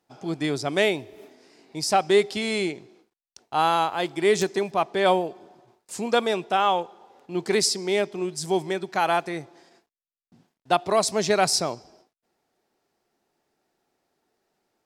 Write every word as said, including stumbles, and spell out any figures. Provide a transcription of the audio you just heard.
por Deus, amém? Em saber que a, a igreja tem um papel fundamental no crescimento, no desenvolvimento do caráter da próxima geração.